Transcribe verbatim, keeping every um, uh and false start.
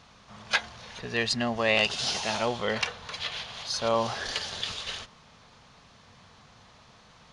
because there's no way I can get that over. So